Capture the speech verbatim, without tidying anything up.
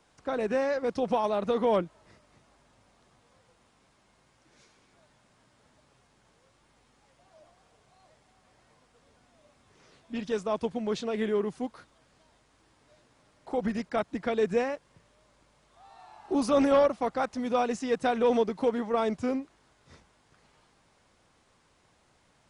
Kalede ve top ağlarda gol. Bir kez daha topun başına geliyor Ufuk. Kobe dikkatli kalede. Uzanıyor fakat müdahalesi yeterli olmadı Kobe Bryant'ın.